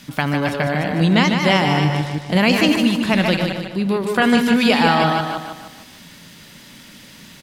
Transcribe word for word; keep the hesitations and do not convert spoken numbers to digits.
friendly with her. And we met then, and then I think we kind of like, we were friendly through Yael.